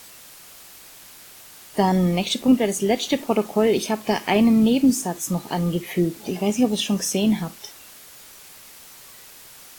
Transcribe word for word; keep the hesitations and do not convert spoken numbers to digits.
Dann, nächster Punkt wäre das letzte Protokoll. Ich habe da einen Nebensatz noch angefügt. Ich weiß nicht, ob ihr es schon gesehen habt.